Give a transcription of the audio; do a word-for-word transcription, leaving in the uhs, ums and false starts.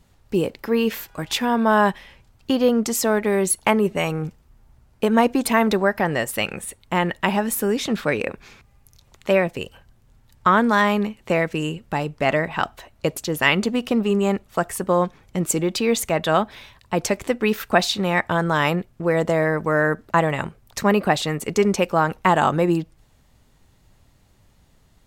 be it grief or trauma, eating disorders, anything, it might be time to work on those things. And I have a solution for you. Therapy. Online therapy by BetterHelp. It's designed to be convenient, flexible, and suited to your schedule. I took the brief questionnaire online where there were, I don't know, twenty questions. It didn't take long at all, maybe